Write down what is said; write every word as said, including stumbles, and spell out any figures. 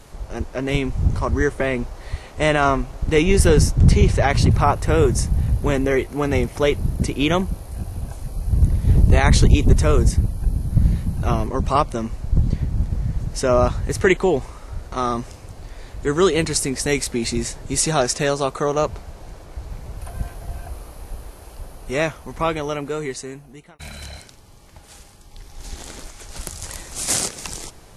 a, a name called rear fang, and um, they use those teeth to actually pop toads when they when they inflate to eat them. They actually eat the toads um, or pop them. So uh, it's pretty cool. Um, they're a really interesting snake species. You see how his tail's all curled up? Yeah, we're probably gonna let him go here soon. Be kind of